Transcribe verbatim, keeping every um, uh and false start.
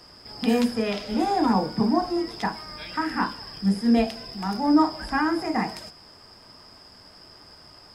平成、令和を共に生きた母、娘、孫のさん世代。